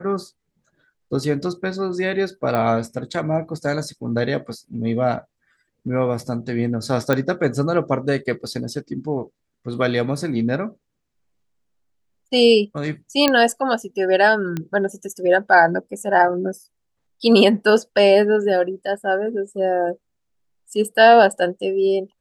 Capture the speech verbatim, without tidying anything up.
Los doscientos pesos diarios para estar chamaco, estar en la secundaria, pues me iba, me iba bastante bien. O sea, hasta ahorita pensando en la parte de que pues en ese tiempo pues valíamos el dinero. Sí, Ay, sí, no es como si te hubieran, bueno, si te estuvieran pagando, que será unos quinientos pesos de ahorita, ¿sabes? O sea, sí estaba bastante bien.